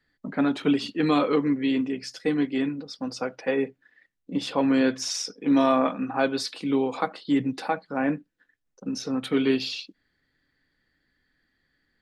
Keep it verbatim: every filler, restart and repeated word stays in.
Man kann natürlich immer irgendwie in die Extreme gehen, dass man sagt, hey, ich hau mir jetzt immer ein halbes Kilo Hack jeden Tag rein. Dann ist das natürlich